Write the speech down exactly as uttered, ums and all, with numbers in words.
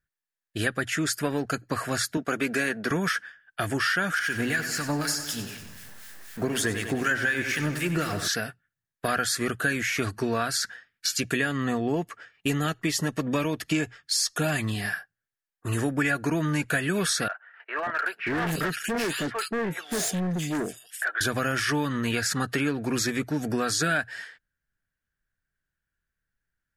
Я почувствовал, как по хвосту пробегает дрожь, а в ушах шевелятся волоски. Грузовик угрожающе надвигался. Пара сверкающих глаз, стеклянный лоб и надпись на подбородке «Скания». У него были огромные колеса, и он рычал, как, как завороженный я смотрел грузовику в глаза